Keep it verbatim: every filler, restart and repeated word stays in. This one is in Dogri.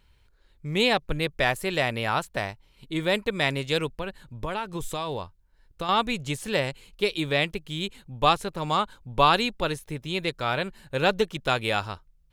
में अपने पैसे लैने आस्तै इवेंट मैनेजर उप्पर बड़ा गुस्सा होआ तां बी जिसलै के इवेंट गी बस्स थमां बाह्‌री परिस्थितियें दे कारण रद्द कीता गेआ हा।